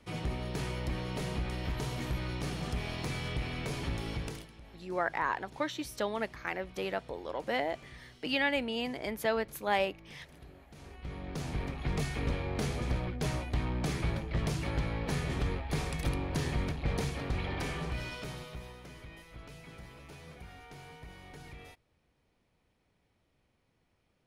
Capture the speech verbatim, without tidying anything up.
you are at. And of course you still want to kind of date up a little bit, but you know what I mean? And so it's like,